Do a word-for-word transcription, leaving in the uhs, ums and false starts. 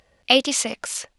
eighty-six